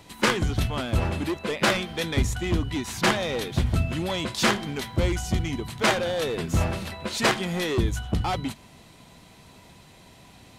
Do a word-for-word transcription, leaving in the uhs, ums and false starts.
Friends are fun, but if they ain't, then they still get smashed. You ain't cute in the face, you need a fat ass. Chicken heads, I be